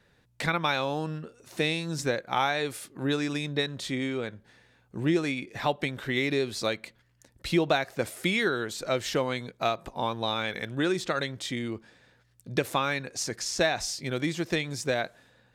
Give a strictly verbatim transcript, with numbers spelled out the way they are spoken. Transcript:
kind of my own things that I've really leaned into and really helping creatives like peel back the fears of showing up online and really starting to define success. You know, these are things that